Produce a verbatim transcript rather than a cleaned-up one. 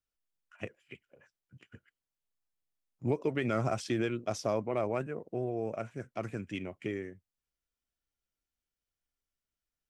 ¿Vos qué opinás así del asado paraguayo o arge- argentino? Que